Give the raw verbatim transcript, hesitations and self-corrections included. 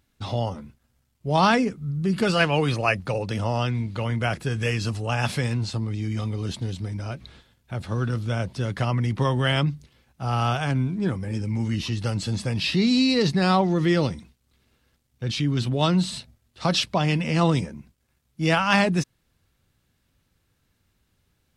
Hawn. Why? Because I've always liked Goldie Hawn, going back to the days of Laugh-In. Some of you younger listeners may not have heard of that uh, comedy program. Uh, and, you know, many of the movies she's done since then. She is now revealing that she was once touched by an alien. Yeah, I had this.